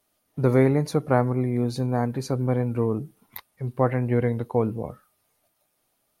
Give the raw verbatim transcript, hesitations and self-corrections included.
The Valiants were primarily used in the anti-submarine role, important during the Cold War.